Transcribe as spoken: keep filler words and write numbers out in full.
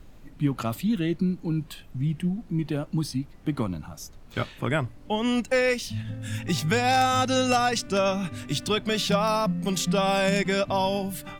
Biografie reden und wie du mit der Musik begonnen hast. Ja, voll gern. Und ich, ich werde leichter, ich drück mich ab und steige auf.